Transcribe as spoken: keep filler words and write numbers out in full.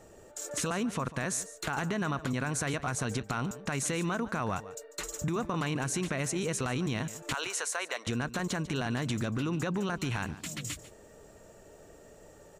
Selain Fortes, tak ada nama penyerang sayap asal Jepang, Taisei Marukawa. Dua pemain asing P S I S lainnya, Ali Sesai dan Jonathan Cantilana juga belum gabung latihan.